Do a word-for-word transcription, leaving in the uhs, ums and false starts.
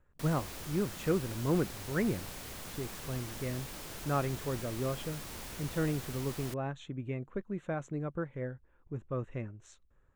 "Well, you have chosen a moment to bring him," she exclaimed again, nodding towards Alyosha, and turning to the looking-glass she began quickly fastening up her hair with both hands.